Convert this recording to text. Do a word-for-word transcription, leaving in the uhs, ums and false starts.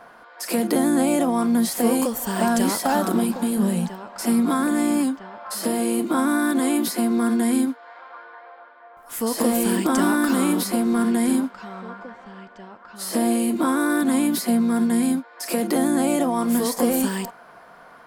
It's getting late, I wanna stay. How you sad to make me wait. Say my name, say my name, say my name. Say my name, say my name. Say my name, say my name. It's getting late, I wanna stay.